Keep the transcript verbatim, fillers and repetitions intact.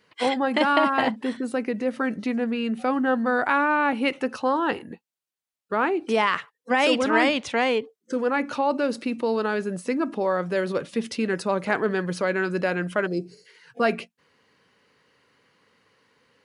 Oh my God, this is like a different, do you know what I mean, phone number. Ah, hit decline. Right? Yeah. Right, so right, I, right. So when I called those people when I was in Singapore, of there was what, fifteen or twelve, I can't remember, so I don't have the data in front of me. Like,